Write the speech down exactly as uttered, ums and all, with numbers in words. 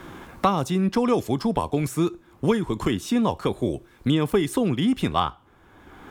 大金周六福珠宝公司为回馈新老客户，免费送礼品啦！